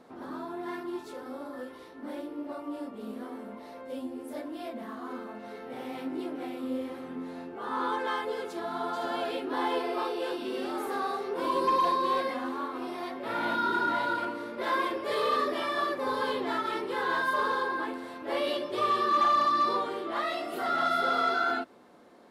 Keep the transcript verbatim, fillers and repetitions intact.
Bao la như trời, mênh mông như biển, tình dân nghĩa đạo, đẹp như mẹ hiền. Bao la như trời, mênh mông như biển, tình dân nghĩa đạo, đẹp như mẹ hiền. Đàn tiếng nghe thôi là tình như là sớm mạnh, đàn tiếng là vui là tình như là sớm mạnh.